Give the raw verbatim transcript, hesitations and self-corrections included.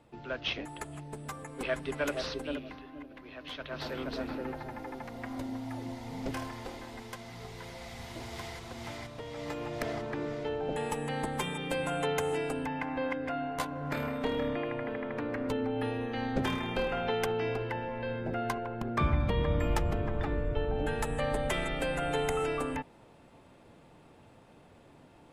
bloodshed. We have developed speed. We have shut ourselves in.